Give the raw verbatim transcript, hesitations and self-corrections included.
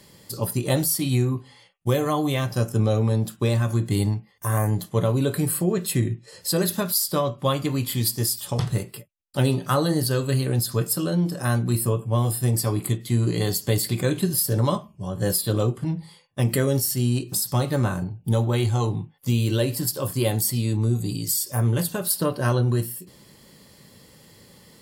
of the M C U. Where are we at at the moment? Where have we been? And what are we looking forward to? So let's perhaps start. Why did we choose this topic? I mean, Alan is over here in Switzerland, and we thought one of the things that we could do is basically go to the cinema while they're still open and go and see Spider-Man No Way Home, the latest of the M C U movies. Um, let's perhaps start, Alan, with...